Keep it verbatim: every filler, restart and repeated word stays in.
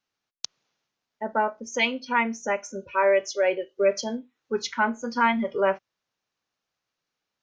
About the same time Saxon pirates raided Britain, which Constantine had left